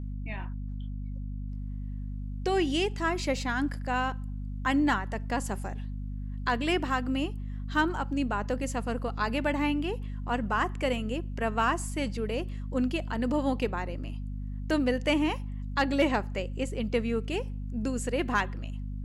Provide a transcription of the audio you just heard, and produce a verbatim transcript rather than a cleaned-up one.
yeah. तो ये था शशांक का अन्ना तक का सफ़र। अगले भाग में हम अपनी बातों के सफ़र को आगे बढ़ाएंगे और बात करेंगे प्रवास से जुड़े उनके अनुभवों के बारे में। तो मिलते हैं अगले हफ्ते इस इंटरव्यू के दूसरे भाग में।